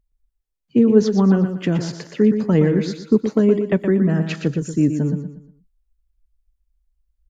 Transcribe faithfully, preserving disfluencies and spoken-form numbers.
He was one of just three players who played every match for the season.